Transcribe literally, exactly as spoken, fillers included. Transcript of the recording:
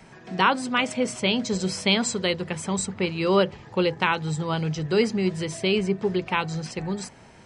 Dados mais recentes do Censo da Educação Superior, coletados no ano de dois mil e dezesseis e publicados no segundo